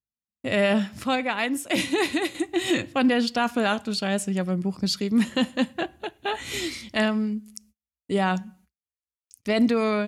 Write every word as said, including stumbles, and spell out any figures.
Äh, Folge eins von der Staffel. Ach du Scheiße, ich habe ein Buch geschrieben. ähm, ja, wenn du